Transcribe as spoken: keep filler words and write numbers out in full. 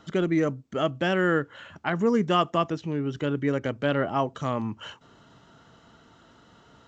going to be a, a better. I really thought thought this movie was going to be like a better outcome.